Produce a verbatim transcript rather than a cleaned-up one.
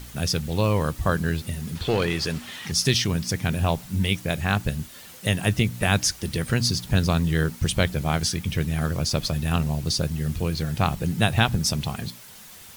I said below are partners and employees and constituents to kind of help make that happen. And I think that's the difference. It depends on your perspective. Obviously, you can turn the hourglass upside down and all of a sudden your employees are on top. And that happens sometimes.